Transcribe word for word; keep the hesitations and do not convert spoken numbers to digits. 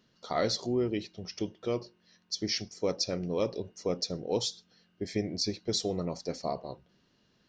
Karlsruhe Richtung Stuttgart zwischen Pforzheim-Nord und Pforzheim-Ost befinden sich Personen auf der Fahrbahn.